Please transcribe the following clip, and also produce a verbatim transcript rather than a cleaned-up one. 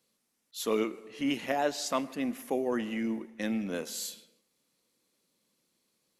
So he has something for you in this.